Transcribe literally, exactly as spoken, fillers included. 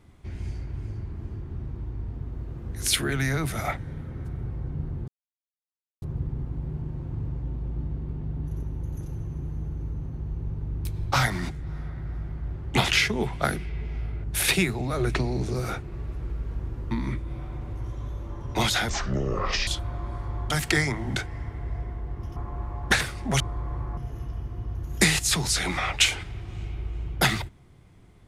It's really over. I'm not sure. I feel a little, uh, mm, what I've lost, I've gained. What? It's all so much. I'm